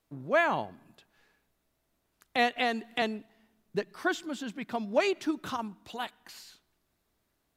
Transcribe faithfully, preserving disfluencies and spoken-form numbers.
overwhelmed. And, and, and that Christmas has become way too complex